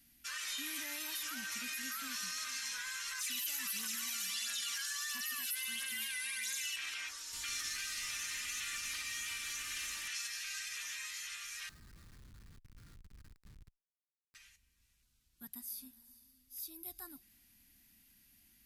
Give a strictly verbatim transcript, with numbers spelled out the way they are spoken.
幽霊屋敷の規律理想日にせんじゅうななねんはちがつとおか。私、死んでたの。